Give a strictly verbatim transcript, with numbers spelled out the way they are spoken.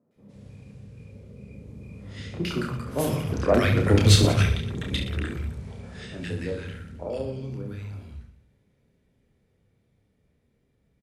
Oh, the bright purpose light continued, and from there all the way